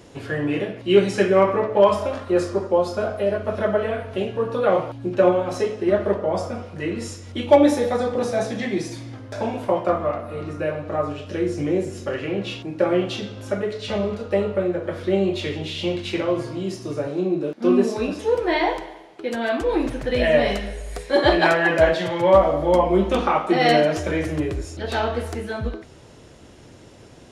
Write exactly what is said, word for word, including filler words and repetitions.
enfermeira, e eu recebi uma proposta, e essa proposta era para trabalhar em Portugal. Então eu aceitei a proposta deles e comecei a fazer o processo de visto. Como faltava, eles deram um prazo de três meses pra gente, então a gente sabia que tinha muito tempo ainda pra frente, a gente tinha que tirar os vistos ainda. Todo muito, esse... né? Que não é muito, três é. meses. Na verdade voa, voa muito rápido, é. né, os três meses. Eu tava pesquisando